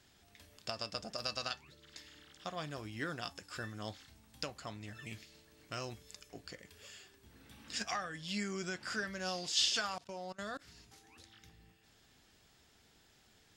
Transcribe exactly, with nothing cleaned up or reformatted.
Dot, dot, dot, dot, dot, dot, dot. How do I know you're not the criminal? Don't come near me. Well, okay. Are you the criminal shop owner?